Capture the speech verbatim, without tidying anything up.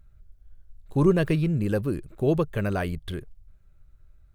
குறுநகையின் நிலவு கோபக் கனலாயிற்று.